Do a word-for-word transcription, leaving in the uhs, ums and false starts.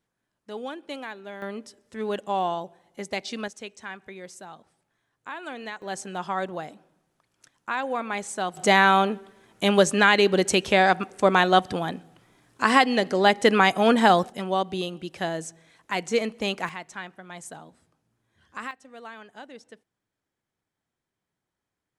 The one thing I learned through it all is that you must take time for yourself. I learned that lesson the hard way. I wore myself down and was not able to take care of for my loved one. I had neglected my own health and well-being because I didn't think I had time for myself. I had to rely on others to